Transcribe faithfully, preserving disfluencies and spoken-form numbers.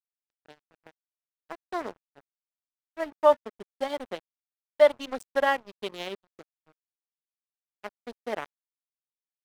Assolutamente. Quel poco che serve per dimostrargli che ne hai bisogno. Aspetterà.